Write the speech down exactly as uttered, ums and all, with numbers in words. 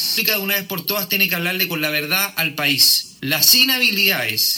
de una vez por todas tiene que hablarle con la verdad al país. Las inhabilidades